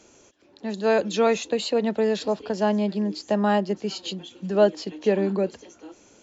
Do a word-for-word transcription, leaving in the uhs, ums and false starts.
джой что сегодня произошло в казани одиннадцатое мая две тысячи двадцать первый год